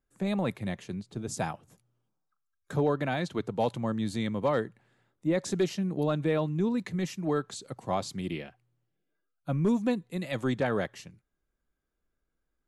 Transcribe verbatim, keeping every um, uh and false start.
Family Connections to the South. Co-organized with the Baltimore Museum of Art, the exhibition will unveil newly commissioned works across media. A movement in every direction.